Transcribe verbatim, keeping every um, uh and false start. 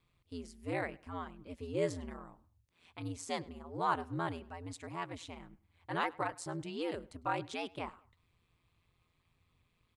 He's very kind, if he is an earl. And he sent me a lot of money by Mister Havisham, and I brought some to you to buy Jake out.